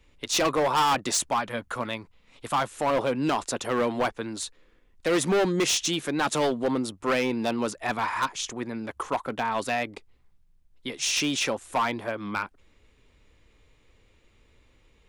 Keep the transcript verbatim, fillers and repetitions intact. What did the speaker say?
It shall go hard despite her cunning, if I foil her not at her own weapons. There is more mischief in that old woman's brain than was ever hatched within the crocodile's egg. Yet she shall find her match.